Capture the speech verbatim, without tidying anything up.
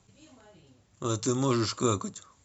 а ты можешь какать